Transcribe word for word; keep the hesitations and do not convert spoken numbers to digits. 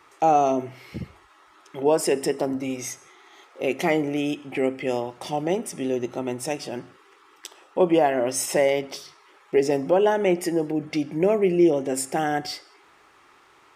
Um, what's your take on this? Uh, kindly drop your comments below the comment section. Obiara said President Bola Ahmed Tinubu did not really understand